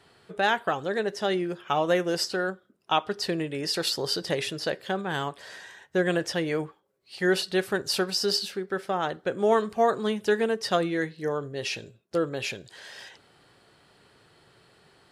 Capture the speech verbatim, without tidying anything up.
background. They're going to tell you how they list their opportunities, their solicitations that come out. They're going to tell you, here's different services we provide. But more importantly, they're going to tell you your mission, their mission.